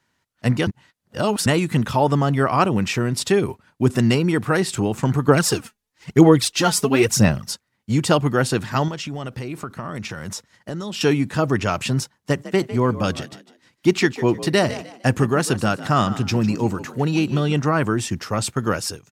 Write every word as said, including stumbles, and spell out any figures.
And get oh, now you can call them on your auto insurance too with the Name Your Price tool from Progressive. It works just the way it sounds. You tell Progressive how much you want to pay for car insurance, and they'll show you coverage options that fit your budget. Get your quote today at Progressive dot com to join the over twenty-eight million drivers who trust Progressive.